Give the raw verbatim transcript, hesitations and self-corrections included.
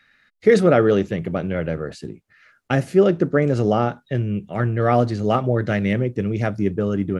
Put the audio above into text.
Here's what I really think about neurodiversity. I feel like the brain is a lot, and our neurology is a lot more dynamic than we have the ability to